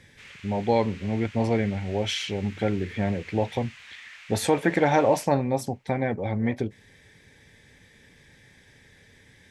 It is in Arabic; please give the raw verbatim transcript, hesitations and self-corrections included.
الموضوع من وجهة نظري ما هوش مكلف يعني إطلاقا. بس هو الفكرة، هل أصلا الناس مقتنعة بأهمية